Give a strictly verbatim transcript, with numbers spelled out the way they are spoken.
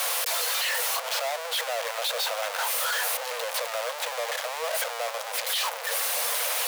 Cruzamos la arenosa sabana, viendo eternamente la lejanía el lago de Tixul.